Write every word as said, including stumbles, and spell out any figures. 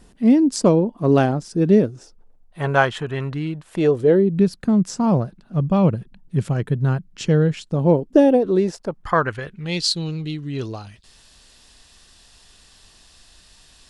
And so, alas, it is. And I should indeed feel very disconsolate about it, if I could not cherish the hope that at least a part of it may soon be realized.